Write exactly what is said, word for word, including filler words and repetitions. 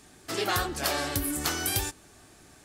mountains.